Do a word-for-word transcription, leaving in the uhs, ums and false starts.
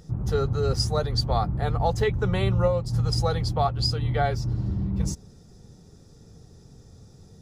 to the sledding spot. And I'll take the main roads to the sledding spot just so you guys can see.